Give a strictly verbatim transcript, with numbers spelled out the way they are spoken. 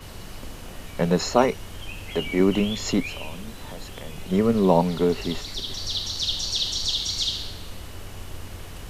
and the site the building sits on has an even longer history.